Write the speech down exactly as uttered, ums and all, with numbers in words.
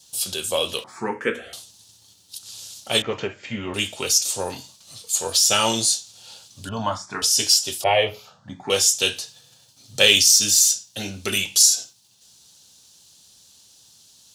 for the Waldorf rocket. I got a few requests from for sounds. Bluemaster sixty-five requested basses and bleeps.